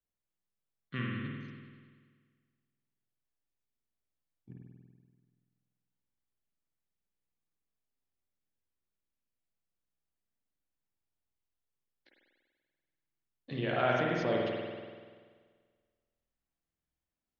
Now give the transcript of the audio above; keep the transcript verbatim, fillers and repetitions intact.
Mhm. Yeah, I think it's like